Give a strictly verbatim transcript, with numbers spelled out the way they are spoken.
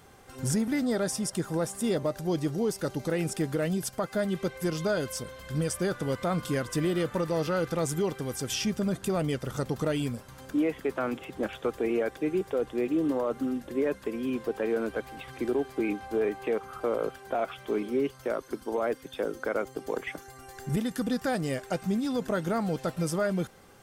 Заявления российских властей об отводе войск от украинских границ пока не подтверждаются. Вместо этого танки и артиллерия продолжают развертываться в считанных километрах от Украины. Если там действительно что-то и отвели, то отвели ну, одну, две, три батальона тактической группы из тех ста, что есть, а прибывает сейчас гораздо больше. Великобритания отменила программу так называемых